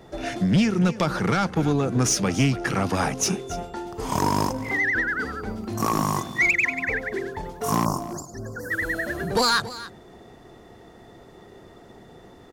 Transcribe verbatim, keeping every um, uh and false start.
мирно похрапывала на своей кровати. Баб!